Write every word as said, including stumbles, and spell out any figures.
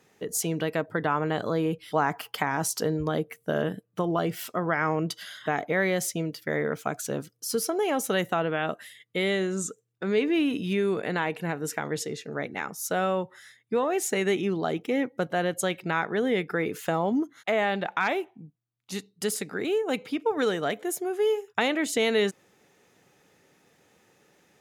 It seemed like a predominantly Black cast, and like the the life around that area seemed very reflexive. So something else that I thought about is maybe you and I can have this conversation right now. So you always say that you like it, but that it's like not really a great film. And I d- disagree. Like, people really like this movie. I understand it is